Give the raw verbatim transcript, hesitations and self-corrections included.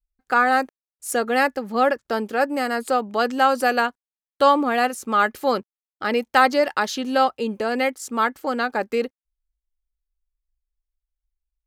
काळांत सगळ्यांत व्हड तंत्रज्ञानाचो बदलाव जाला तो म्हळ्यार स्मार्टफोन आनी ताजेर आशिल्लो इंटरनेट स्मार्टफोना खातीर